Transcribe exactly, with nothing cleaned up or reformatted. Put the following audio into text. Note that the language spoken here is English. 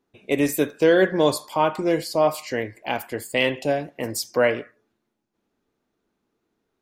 It is the third most popular soft drink after Fanta and Sprite.